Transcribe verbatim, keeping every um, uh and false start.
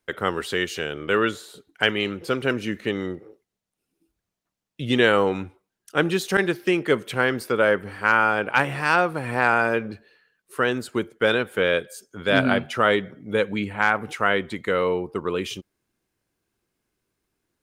a conversation. There was, I mean, sometimes you can, you know, I'm just trying to think of times that I've had, I have had friends with benefits that I've Mhm. tried, that we have tried to go the relationship